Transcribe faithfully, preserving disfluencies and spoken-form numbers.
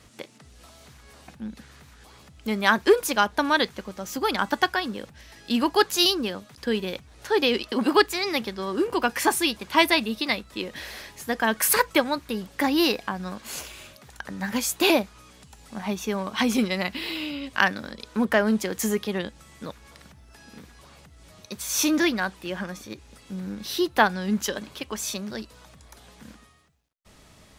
って。うんでね、うんちが温まるってことはすごいね、暖かいんだよ。居心地いいんだよ、トイレ。トイレ居心地いいんだけど、うんこが臭すぎて滞在できないっていう。だから臭って思って一回、あの、流して、配信を、配信じゃない、あの、もう一回うんちを続けるの。しんどいなっていう話。うん、ヒーターのうんちはね、結構しんどい。